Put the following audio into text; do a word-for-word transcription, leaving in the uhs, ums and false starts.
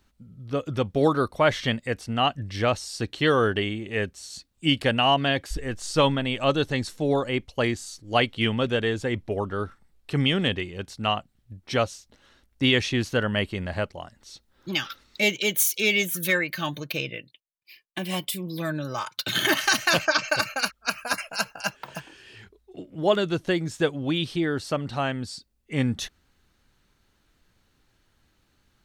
the the border question, it's not just security, it's economics, it's so many other things for a place like Yuma that is a border community. It's not just the issues that are making the headlines. No, it, it's it is very complicated. I've had to learn a lot. One of the things that we hear sometimes in t-